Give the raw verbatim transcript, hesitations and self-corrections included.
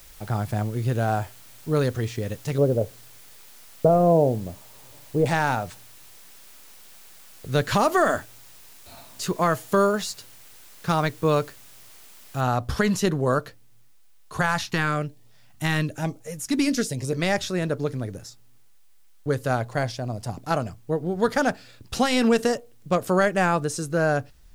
Comic fan, we could uh, really appreciate it. Take a look at this. Boom. We have the cover to our first comic book uh, printed work, Crashdown. And um, it's going to be interesting because it may actually end up looking like this with uh, Crashdown on the top. I don't know. We're, we're kind of playing with it. But for right now, this is the